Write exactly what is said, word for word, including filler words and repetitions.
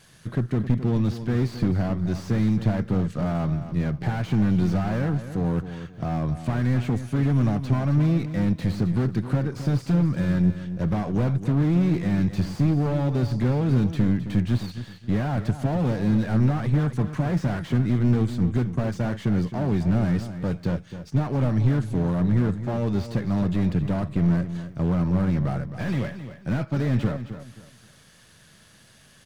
crypto people in the space who have the same type of um, you know, passion and desire for um, financial freedom and autonomy, and to subvert the credit system, and about Web three, and to see where all this goes, and to, to just, yeah, to follow it. And I'm not here for price action, even though some good price action is always nice, but uh, it's not what I'm here for. I'm here to follow this technology and to document uh, what I'm learning about it. But anyway, enough for the intro.